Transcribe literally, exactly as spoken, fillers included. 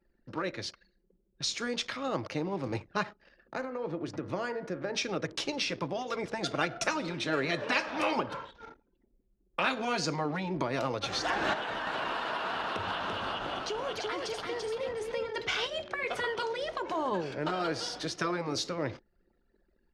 break, a, a strange calm came over me. I, I don't know if it was divine intervention or the kinship of all living things, but I tell you, Jerry, at that moment, I was a marine biologist. George, George I've just been reading this thing in the paper. It's unbelievable. I know, I was just telling them the story.